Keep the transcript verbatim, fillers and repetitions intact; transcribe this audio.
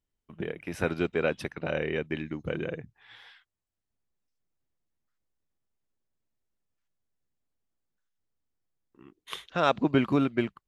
दिया कि सर जो तेरा चकरा है या दिल डूबा जाए। हाँ, आपको बिल्कुल बिल्कुल